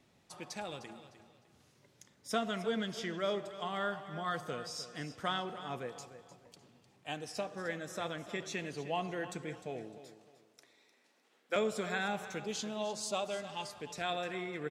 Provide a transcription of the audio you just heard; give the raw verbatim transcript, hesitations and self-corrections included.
hospitality. Southern women, she wrote, are Marthas and proud of it. And a supper in a southern kitchen is a wonder to behold. Those who have traditional southern hospitality